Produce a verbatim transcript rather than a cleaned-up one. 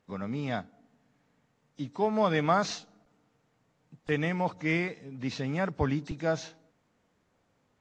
economía, y cómo además tenemos que diseñar políticas